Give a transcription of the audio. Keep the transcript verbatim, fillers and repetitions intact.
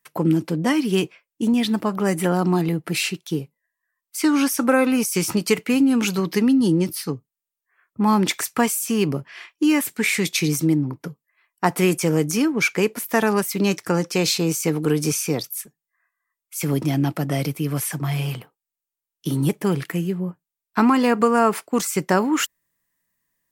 в комнату Дарьи и нежно погладила Амалию по щеке. «Все уже собрались и с нетерпением ждут именинницу». «Мамочка, спасибо, я спущусь через минуту», — ответила девушка и постаралась унять колотящееся в груди сердце. Сегодня она подарит его Самаэлю. И не только его. Амалия была в курсе того, что